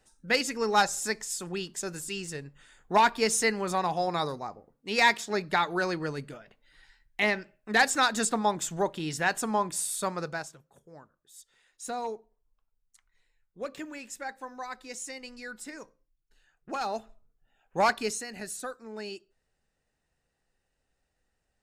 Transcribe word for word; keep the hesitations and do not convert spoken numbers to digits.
basically the last six weeks of the seaon, Rock Ya-Sin was on a whole nother level. He actually got really, really good. And that's not just amongst rookies. That's amongst some of the best of corners. So, what can we expect from Rock Ya-Sin in year two? Well, Rock Ya-Sin has certainly